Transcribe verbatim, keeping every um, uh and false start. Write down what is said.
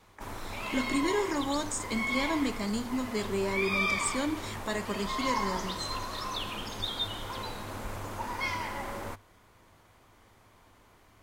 Los primeros robots empleaban mecanismos de realimentación para corregir errores.